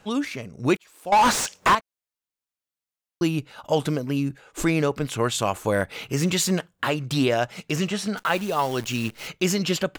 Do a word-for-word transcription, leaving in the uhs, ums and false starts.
solution, which FOSS actually ultimately free and open source software isn't just an idea, isn't just an ideology, isn't just a